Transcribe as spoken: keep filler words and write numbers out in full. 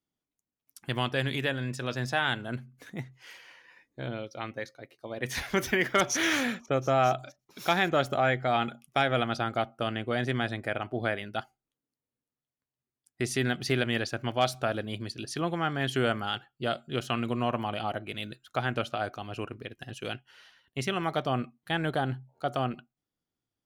Ja mä oon tehnyt itselleni sellaisen säännön, anteeksi kaikki kaverit, mutta niin kuin, tota, kaksitoista aikaan päivällä mä saan katsoa niin kuin ensimmäisen kerran puhelinta. Siis sillä, sillä mielessä, että mä vastailen ihmisille. Silloin kun mä menen syömään, ja jos on niin kuin normaali arki, niin kaksitoista aikaa mä suurin piirtein syön. Niin silloin mä katon kännykän, katon